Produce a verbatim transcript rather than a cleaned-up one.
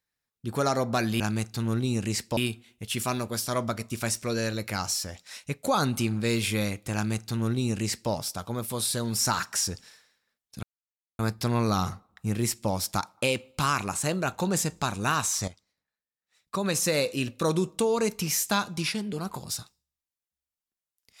di quella roba lì, la mettono lì in risposta e ci fanno questa roba che ti fa esplodere le casse. E quanti invece te la mettono lì in risposta come fosse un sax, te la mettono là in risposta e parla, sembra come se parlasse, come se il produttore ti sta dicendo una cosa.